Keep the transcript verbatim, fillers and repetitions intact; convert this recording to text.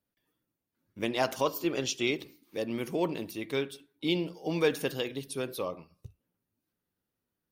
Wenn er trotzdem entsteht, werden Methoden entwickelt, ihn umweltverträglich zu entsorgen.